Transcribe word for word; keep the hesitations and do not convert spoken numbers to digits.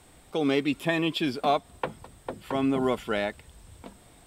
maybe ten inches up from the roof rack.